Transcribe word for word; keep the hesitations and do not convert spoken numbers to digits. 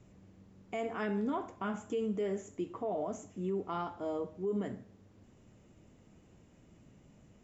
And I'm not asking this because you are a woman.